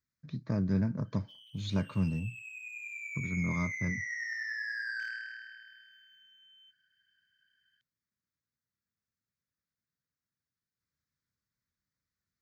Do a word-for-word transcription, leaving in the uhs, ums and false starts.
Capitale de l'Inde. Attends, je la connais. Faut que je me rappelle.